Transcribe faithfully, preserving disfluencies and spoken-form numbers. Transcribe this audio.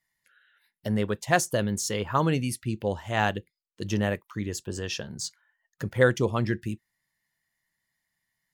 And they would test them and say, how many of these people had the genetic predispositions compared to one hundred people?